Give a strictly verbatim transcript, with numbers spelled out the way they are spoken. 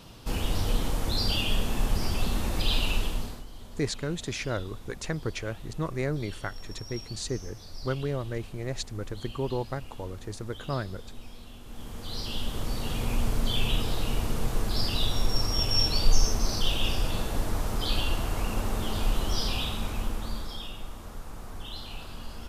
This goes to show that temperature is not the only factor to be considered when we are making an estimate of the good or bad qualities of a climate.